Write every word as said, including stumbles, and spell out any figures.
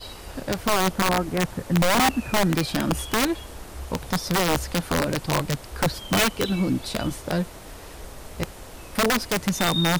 företaget Lund hundtjänster och det svenska företaget Kustmarken hundtjänster. Två ska tillsammans